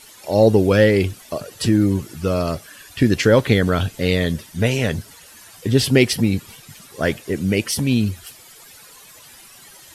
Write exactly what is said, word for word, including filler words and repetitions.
all the way uh, to the to the trail camera, and man, it just makes me like it makes me